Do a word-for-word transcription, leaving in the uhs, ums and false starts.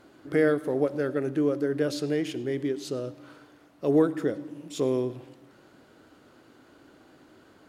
prepare for what they're going to do at their destination. Maybe it's a, a work trip. So